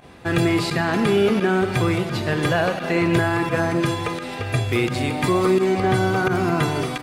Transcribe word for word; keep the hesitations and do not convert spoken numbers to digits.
निशानी ना कोई छल्ला ते ना गानी पेजी कोई ना